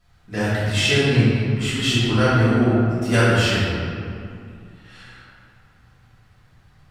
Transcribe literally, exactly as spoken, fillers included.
להקדישני בשביל שכולם יראו את יד השם.